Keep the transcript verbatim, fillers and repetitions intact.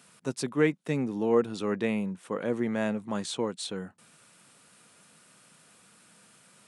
That's a great thing the Lord has ordained for every man of my sort, sir.